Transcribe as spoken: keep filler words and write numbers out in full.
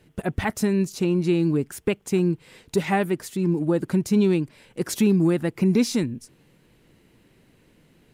patterns changing. We're expecting to have extreme weather, continuing extreme weather conditions.